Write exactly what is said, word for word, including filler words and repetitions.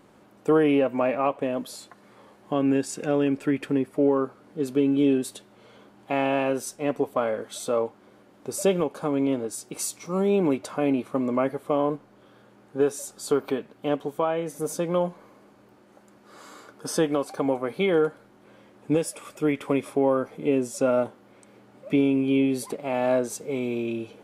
three of my op amps on this L M three twenty-four is being used as amplifiers. So the signal coming in is extremely tiny from the microphone. This circuit amplifies the signal. The signals come over here, and this three twenty-four is uh, being used as a